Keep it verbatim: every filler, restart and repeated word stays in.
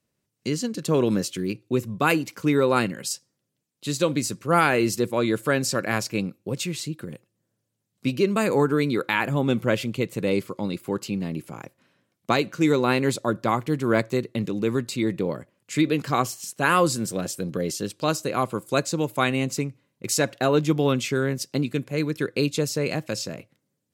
isn't a total mystery with Bite clear aligners. Just don't be surprised if all your friends start asking, what's your secret? Begin by ordering your at-home impression kit today for only fourteen ninety-five. Bite clear aligners are doctor-directed and delivered to your door. Treatment costs thousands less than braces, plus they offer flexible financing, accept eligible insurance, and you can pay with your H S A F S A.